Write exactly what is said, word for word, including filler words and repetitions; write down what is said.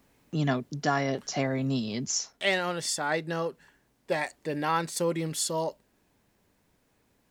you know, dietary needs. And on a side note, that the non-sodium salt